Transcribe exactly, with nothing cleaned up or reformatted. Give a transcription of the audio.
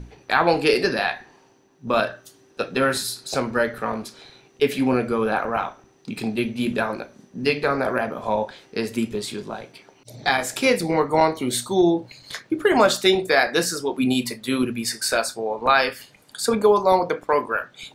I won't get into that, but th there's some breadcrumbs if you want to go that route. You can dig deep down, the, dig down that rabbit hole as deep as you'd like. As kids, when we're going through school, we pretty much think that this is what we need to do to be successful in life, so we go along with the program.